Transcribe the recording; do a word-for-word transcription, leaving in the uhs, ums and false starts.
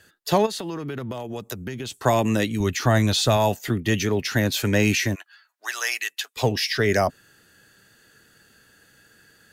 Tell us a little bit about what the biggest problem that you were trying to solve through digital transformation related to post-trade op